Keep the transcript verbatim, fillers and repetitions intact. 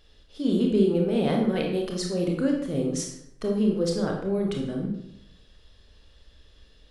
He, being a man, might make his way to good things, though he was not born to them.